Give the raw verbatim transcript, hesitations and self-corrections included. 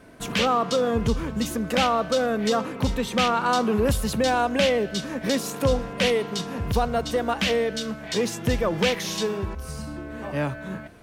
Graben, du liegst im Graben, ja, guck dich mal an, du bist nicht mehr am Leben. Richtung Eden, wandert der mal eben, richtiger Wack-Shit, ja.